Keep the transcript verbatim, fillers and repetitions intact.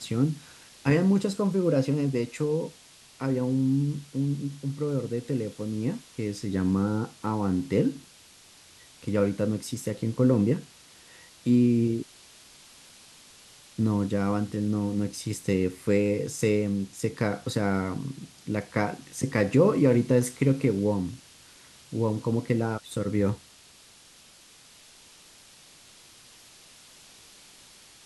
Había muchas configuraciones, de hecho, había un, un, un proveedor de telefonía que se llama Avantel, que ya ahorita no existe aquí en Colombia. Y no, ya Avantel no, no existe. Fue, se, se, ca- o sea, la ca- se cayó y ahorita es creo que W O M. W O M como que la absorbió.